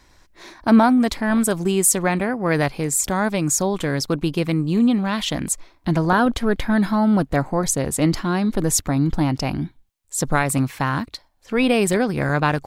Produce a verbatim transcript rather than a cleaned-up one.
Among the terms of Lee's surrender were that his starving soldiers would be given Union rations and allowed to return home with their horses in time for the spring planting. Surprising fact, three days earlier, about a